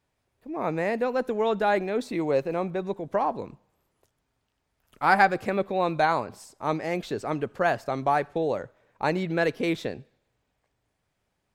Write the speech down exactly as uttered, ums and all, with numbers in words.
Come on, man. Don't let the world diagnose you with an unbiblical problem. I have a chemical imbalance. I'm anxious. I'm depressed. I'm bipolar. I need medication.